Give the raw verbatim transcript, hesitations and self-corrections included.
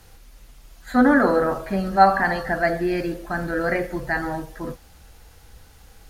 Sono loro che invocano i cavalieri quando lo reputano opportuno.